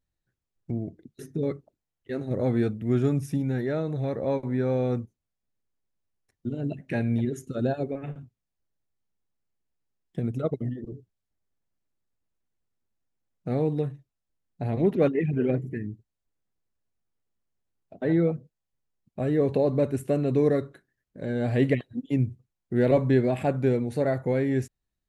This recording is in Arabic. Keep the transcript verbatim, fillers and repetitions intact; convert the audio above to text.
و- يسطا، يا نهار ابيض، وجون سينا يا نهار ابيض. لا لا، كان يا اسطى لعبه، كانت لعبه رهيبه. اه والله. هموت والاقيها دلوقتي تاني. ايوه. ايوه، وتقعد بقى تستنى دورك. آه هيجي على مين؟ ويا رب يبقى حد مصارع كويس.